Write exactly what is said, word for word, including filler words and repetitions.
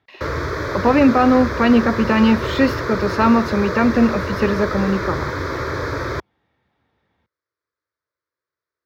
Opowiem panu, panie kapitanie, wszystko to samo, co mi tamten oficer zakomunikował.